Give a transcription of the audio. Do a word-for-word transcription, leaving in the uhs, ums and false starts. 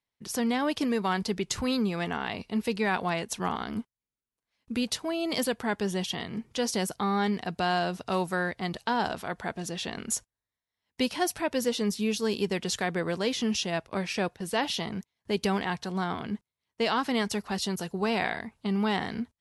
So now we can move on to between you and I and figure out why it's wrong. Between is a preposition, just as on, above, over, and of are prepositions. Because prepositions usually either describe a relationship or show possession, they don't act alone. They often answer questions like where and when.